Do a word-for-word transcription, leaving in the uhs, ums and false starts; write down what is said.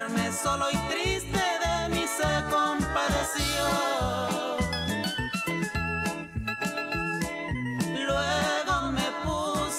Solo y triste de mí se compadeció. Luego me puso